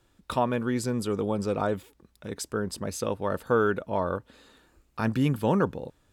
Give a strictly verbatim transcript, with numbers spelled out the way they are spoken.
common reasons, or the ones that I've experienced myself or I've heard, are I'm being vulnerable.